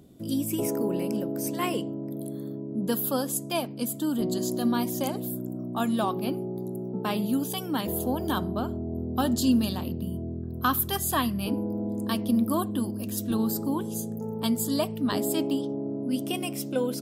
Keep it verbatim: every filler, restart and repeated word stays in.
easy schooling looks like. The first step is to register myself or log in by using my phone number or Gmail I D. After sign in, I can go to Explore Schools and select my city. We can explore